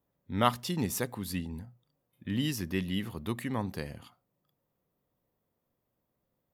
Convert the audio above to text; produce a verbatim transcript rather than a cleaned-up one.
Martine et sa cousine lisent des livres documentaires.